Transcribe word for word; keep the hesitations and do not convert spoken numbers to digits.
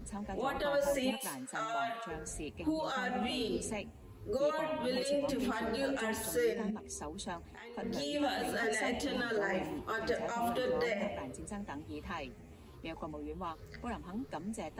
Whatever sins are, who are we? God willing to forgive our sin and give us an eternal life after death.